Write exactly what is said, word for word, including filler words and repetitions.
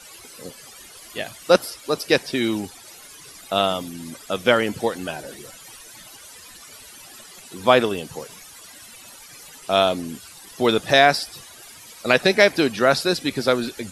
Yeah, let's let's get to um, a very important matter here. Vitally important. Um, for the past, and I think I have to address this because I was